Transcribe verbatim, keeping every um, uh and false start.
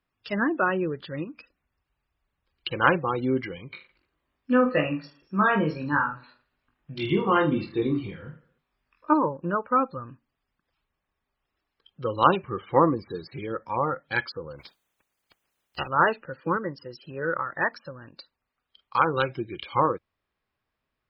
Can I buy you a drink? Can I buy you a drink? No thanks. Mine is enough. Do you mind me sitting here? Oh, no problem. The live performances here are excellent. The live performances here are excellent. I like the guitar.